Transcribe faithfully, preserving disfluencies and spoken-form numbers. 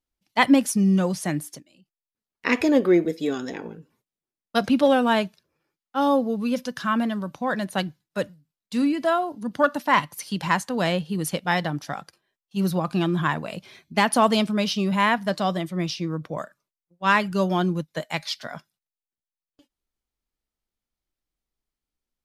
That makes no sense to me. I can agree with you on that one. But people are like, oh, well, we have to comment and report. And it's like, but do you though? Report the facts. He passed away. He was hit by a dump truck. He was walking on the highway. That's all the information you have. That's all the information you report. Why go on with the extra?